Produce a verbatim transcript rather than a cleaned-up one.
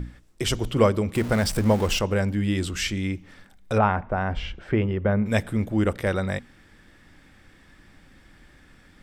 És akkor tulajdonképpen ezt egy magasabb rendű jézusi látás fényében nekünk újra kellene